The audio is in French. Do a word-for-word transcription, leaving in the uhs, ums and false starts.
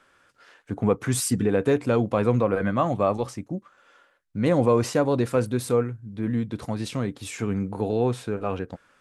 vu qu'on va plus cibler la tête, là où par exemple dans le M M A, on va avoir ses coups, mais on va aussi avoir des phases de sol, de lutte, de transition et qui sur une grosse large étendue.